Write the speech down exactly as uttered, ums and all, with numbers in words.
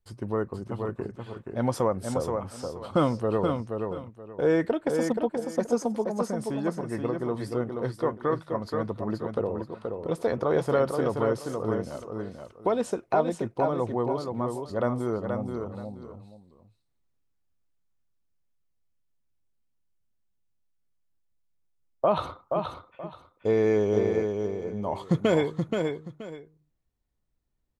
ese tipo de cositas porque hemos avanzado, hemos avanzado. Pero bueno, pero bueno. Eh, creo que esto es un poco, esto es un poco más sencillo porque creo que lo he visto en es creo que conocimiento público, pero pero este entra voy a hacer a ver si lo puedes adivinar. ¿Cuál es el ave que pone los huevos más grandes del mundo? Ah, ah, ah. Eh, no.